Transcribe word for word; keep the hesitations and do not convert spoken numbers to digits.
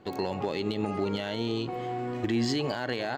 Kelompok ini mempunyai grazing area